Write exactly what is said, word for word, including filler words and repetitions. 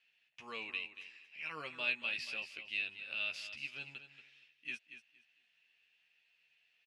Brody. I gotta remind myself again. Uh, Stephen is, is